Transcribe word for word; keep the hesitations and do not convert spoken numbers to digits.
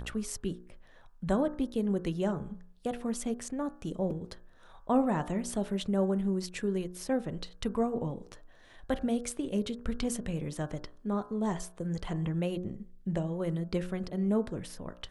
which we speak, though it begin with the young, yet forsakes not the old, or rather suffers no one who is truly its servant to grow old, but makes the aged participators of it not less than the tender maiden, though in a different and nobler sort,